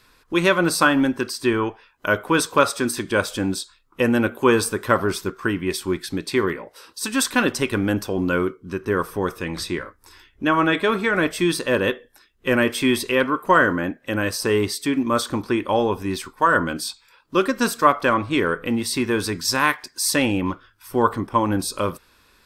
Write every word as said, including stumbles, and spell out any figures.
We have an assignment that's due, a quiz question suggestions, and then a quiz that covers the previous week's material. So just kind of take a mental note that there are four things here. Now when I go here and I choose Edit, and I choose Add Requirement, and I say student must complete all of these requirements, look at this drop down here, and you see those exact same four components of